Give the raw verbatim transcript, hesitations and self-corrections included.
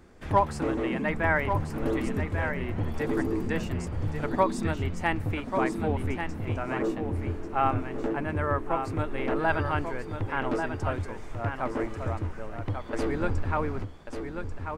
Approximately, and they vary. Approximately, and they vary the different conditions. Approximately ten feet by four feet in dimension, um, and then there are approximately eleven hundred panels in total uh, covering the drum building. As we looked at how we would, as we looked at how.